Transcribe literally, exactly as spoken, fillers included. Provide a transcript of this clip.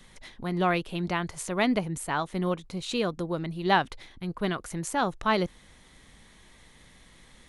when Laurie came down to surrender himself in order to shield the woman he loved, and Quinnox himself piloted